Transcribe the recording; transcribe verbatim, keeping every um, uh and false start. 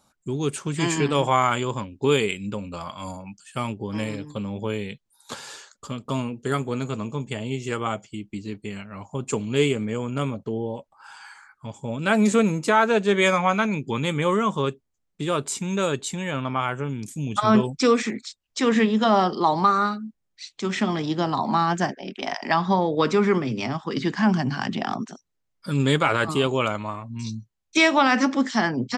如果出去吃的话又很贵，嗯、你懂的，嗯，不像国内可能会，嗯、可更不像国内可能更便宜一些吧，比比这边，然后种类也没有那么多，然后那你说你家在这边的话，那你国内没有任何比较亲的亲人了吗？还是说你父母亲都？嗯，就是就是一个老妈，就剩了一个老妈在那边，然后我就是每年回去看看她这样子。嗯，没把她接嗯，过来吗？嗯。接过来他不肯，他